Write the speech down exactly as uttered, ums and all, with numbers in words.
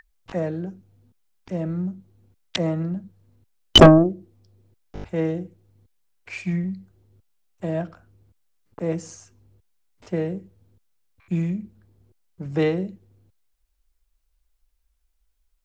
L, M, N, O, P, Q, R, S, T, U, V,